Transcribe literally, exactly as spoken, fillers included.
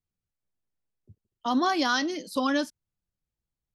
Ama yani sonrası